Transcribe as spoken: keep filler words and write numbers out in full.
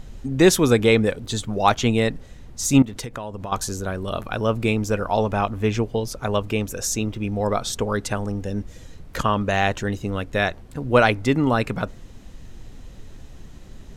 this was a game that just watching it seemed to tick all the boxes that I love. I love games that are all about visuals. I love games that seem to be more about storytelling than combat or anything like that. What I didn't like about